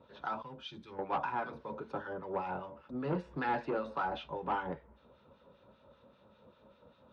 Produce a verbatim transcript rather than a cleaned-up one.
I hope she's doing well. I haven't spoken to her in a while. Miss Massio slash O'Brien.